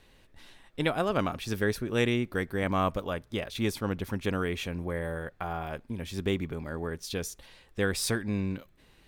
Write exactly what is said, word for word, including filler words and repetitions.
You know, I love my mom. She's a very sweet lady, great grandma, but like, yeah, she is from a different generation where, uh, you know, she's a baby boomer, where it's just, there are certain